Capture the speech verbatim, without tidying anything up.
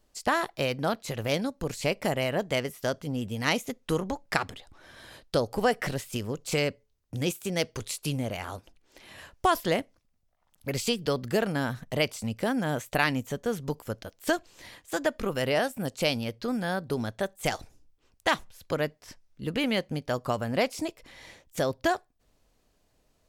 Това е едно червено Porsche Carrera деветстотин и единайсет Turbo Cabrio. Толкова е красиво, че наистина е почти нереално. После реших да отгърна речника на страницата с буквата Ц, за да проверя значението на думата цел. Да, според любимият ми тълковен речник, целта